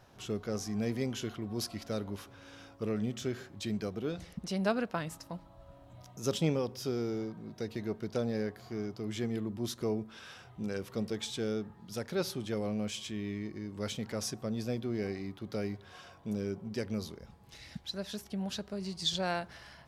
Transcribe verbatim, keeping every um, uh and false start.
Przy okazji największych lubuskich targów rolniczych. Dzień dobry. Dzień dobry Państwu. Zacznijmy od y, takiego pytania, jak y, tą ziemię lubuską y, w kontekście zakresu działalności y, właśnie kasy pani znajduje i tutaj y, diagnozuje. Przede wszystkim muszę powiedzieć, że